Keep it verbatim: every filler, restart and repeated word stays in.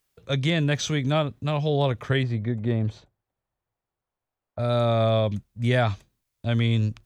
again, next week, not not a whole lot of crazy good games. Um, yeah, I mean,